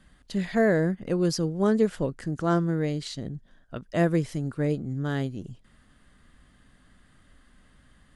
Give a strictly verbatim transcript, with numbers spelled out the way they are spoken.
To her, it was a wonderful conglomeration of everything great and mighty.